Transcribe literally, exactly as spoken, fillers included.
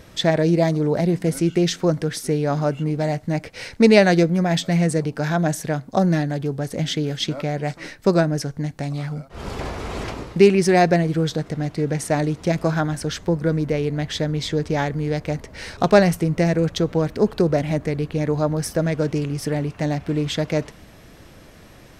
Sára irányuló erőfeszítés fontos célja a hadműveletnek. Minél nagyobb nyomás nehezedik a Hamasra, annál nagyobb az esély a sikerre, fogalmazott Netanyahu. Dél-Izraelben egy rozsdatemetőbe szállítják a hamaszos pogrom idején megsemmisült járműveket. A palesztin terrorcsoport október hetedikén rohamozta meg a dél-izraeli településeket.